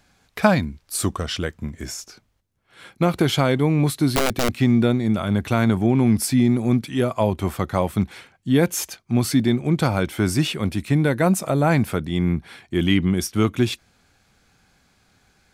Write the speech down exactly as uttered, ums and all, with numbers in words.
kein Zuckerschlecken ist. Nach der Scheidung musste sie mit den Kindern in eine kleine Wohnung ziehen und ihr Auto verkaufen. Jetzt muss sie den Unterhalt für sich und die Kinder ganz allein verdienen. Ihr Leben ist wirklich